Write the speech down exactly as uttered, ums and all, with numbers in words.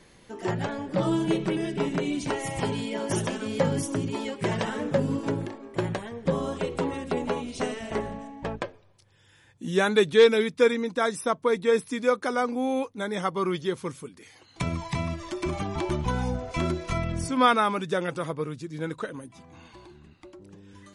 yande joyna wittari mintaji sappo e joyi studio Kalangu nani habaruji e fulfulde Sumana Amadou jangata habaruji ɗi nani ko e majji